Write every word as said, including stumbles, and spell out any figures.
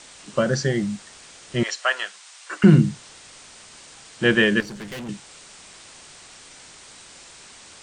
Parece en, en España, desde, desde pequeño.